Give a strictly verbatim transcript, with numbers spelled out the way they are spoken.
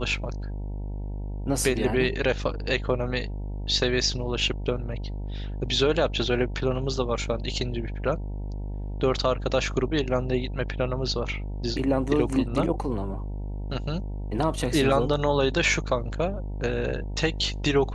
ulaşmak. Nasıl Belli yani? bir refah, ekonomi seviyesine ulaşıp dönmek. Biz öyle yapacağız. Öyle bir planımız da var şu an. İkinci bir plan. Dört arkadaş grubu İrlanda'ya gitme planımız var. Biz dil İrlanda'da dil, okuluna. dil okuluna mı? Hı hı. E ne yapacaksınız orada? İrlanda'nın olayı da şu kanka. e, tek dil okulu